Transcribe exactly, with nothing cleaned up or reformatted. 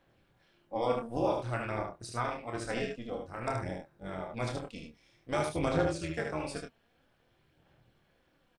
और वो अवधारणा इस्लाम और ईसाईयत की जो अवधारणा है मजहब की, मैं उसको मजहब इसलिए कहता हूँ, उसे